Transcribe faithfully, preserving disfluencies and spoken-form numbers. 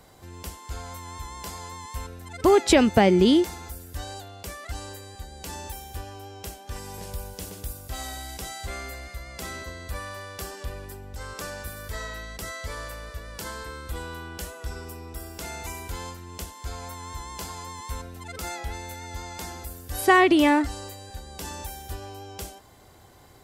పోచంపల్లి, साड़ियाँ,